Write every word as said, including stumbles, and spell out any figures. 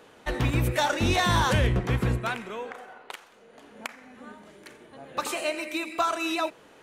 Beef Korea. Hey, beef is banned, bro. പക്ഷെ എനിക്ക് പറയാ